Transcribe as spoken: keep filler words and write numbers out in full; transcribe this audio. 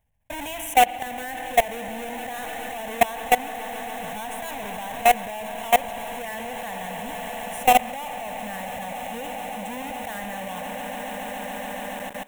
सट्टामा क्यारिबियनका परिवर्तन भाषाहरूबाट डग आउट पियानोका लागि शब्द अपनाएका थिए जुन कानावा